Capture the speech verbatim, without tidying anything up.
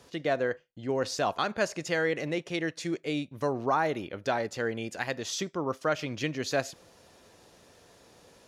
together yourself. I'm Pescatarian, and they cater to a variety of dietary needs. I had this super refreshing ginger sesame